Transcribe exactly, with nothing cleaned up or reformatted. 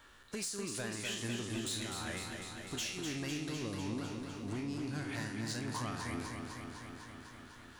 They soon vanished in the blue sky, but she remained alone, wringing her hands and crying.